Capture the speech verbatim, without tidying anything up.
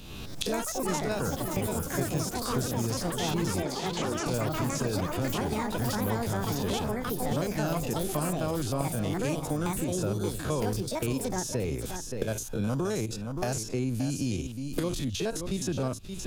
That's the best. It's crispiest, cheesiest uh, pizza in the country. There's no competition. Right now, get five dollars off any eight-corner pizza with code eight save. That's the number eight, S A V E. Go to jets pizza dot